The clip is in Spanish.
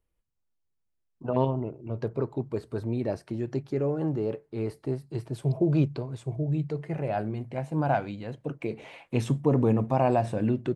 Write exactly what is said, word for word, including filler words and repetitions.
No, no, no te preocupes, pues mira, es que yo te quiero vender, este, es- este es un juguito, es un juguito que realmente hace maravillas porque es súper bueno para la salud.